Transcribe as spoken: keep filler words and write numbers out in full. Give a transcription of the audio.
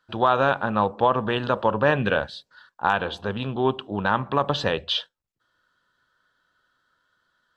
situada en el Port Vell de Portvendres, ara esdevingut un ample passeig.